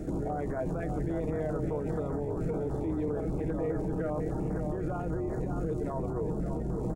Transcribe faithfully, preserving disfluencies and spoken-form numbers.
All right, guys, thanks for being here. Of course, uh, we'll, we'll see you in, in the days to come. Here's Ozzy, and breaking all the rules.